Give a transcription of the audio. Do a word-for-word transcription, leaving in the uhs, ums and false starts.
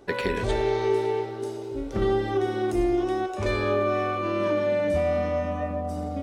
dedicated.